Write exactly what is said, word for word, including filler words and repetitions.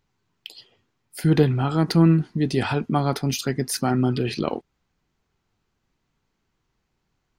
Für den Marathon wird die Halbmarathonstrecke zweimal durchlaufen.